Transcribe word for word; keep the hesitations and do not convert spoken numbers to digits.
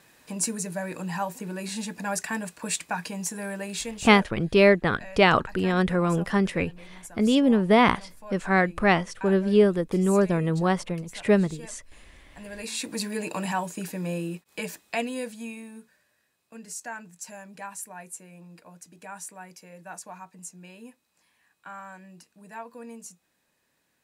into was a very unhealthy relationship, and I was kind of pushed back into the relationship. Catherine dared not doubt beyond her own country, and even of that, if hard-pressed, would have yielded the northern and western extremities. And the relationship was really unhealthy for me. If any of you understand the term gaslighting, or to be gaslighted, that's what happened to me. And without going into